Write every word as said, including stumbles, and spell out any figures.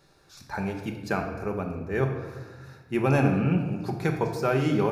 당의 입장 들어봤는데요. 이번에는 국회 법사위